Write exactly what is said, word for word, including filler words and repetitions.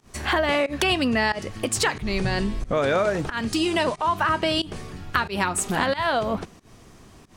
Hello, gaming nerd. It's Jack Newman. Oi, oi. And do you know of Abby? Abby Houseman. Hello.